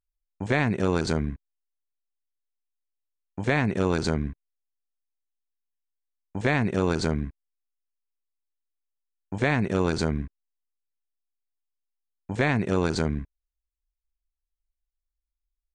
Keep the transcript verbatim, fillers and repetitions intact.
Vanillism. Vanillism. Vanillism. Vanillism. Vanillism.